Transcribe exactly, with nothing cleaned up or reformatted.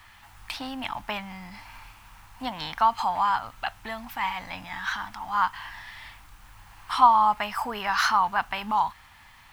ที่เหมียวเป็นอย่างนี้ก็เพราะว่าแบบเรื่องแฟนอะไรเงี้ยค่ะแต่ว่าพอไปคุยกับเขาแบบไปบอก